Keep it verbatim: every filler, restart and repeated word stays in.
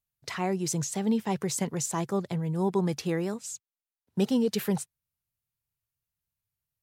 Tire using seventy-five percent recycled and renewable materials, making a difference